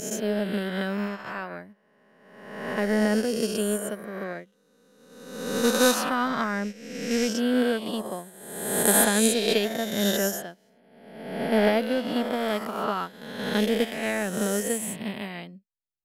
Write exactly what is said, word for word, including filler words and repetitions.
pursuit of my power. I remember the deeds of the Lord. With your strong arm, you redeemed your people, the sons of Jacob and Joseph. You led your people like a flock under the care of Moses and Aaron.